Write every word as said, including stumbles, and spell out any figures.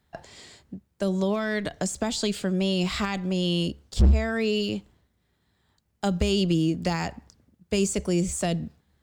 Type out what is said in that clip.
the Lord, especially for me, had me carry a baby that basically said,